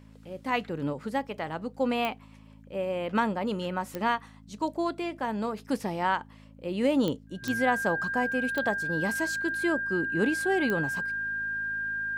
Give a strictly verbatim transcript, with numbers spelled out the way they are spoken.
えー、タイトルのふざけたラブコメ、えー、漫画に見えますが、自己肯定感の低さや、えー、故に生きづらさを抱えている人たちに優しく強く寄り添えるような作品